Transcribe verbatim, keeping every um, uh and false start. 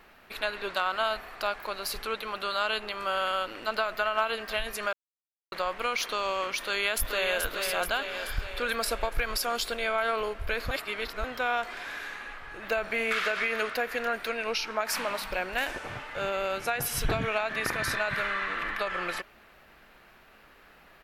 nedelju dana, tako da se trudimo da, u narednim, da, da na narednim treninzima dobro, što, što i jeste, jeste do sada. Jeste, jeste. Trudimo se da popravimo sve ono što nije valjalo u prethodnih i da, da, bi, da bi u taj finalni turnir ušli maksimalno spremne. E, zaista se dobro radi, iskreno se nadam dobrom rezultatu.